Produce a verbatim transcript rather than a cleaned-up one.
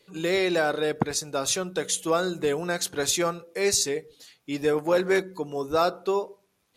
lee la representación textual de una expresión S y devuelve como dato